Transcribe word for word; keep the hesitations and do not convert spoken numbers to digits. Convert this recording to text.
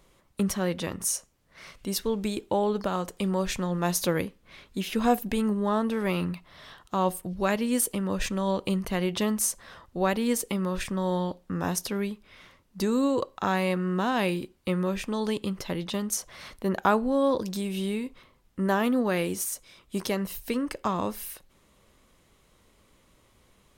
intelligence. This will be all about emotional mastery. If you have been wondering of what is emotional intelligence, what is emotional mastery, do I am I emotionally intelligent, then I will give you nine ways you can think of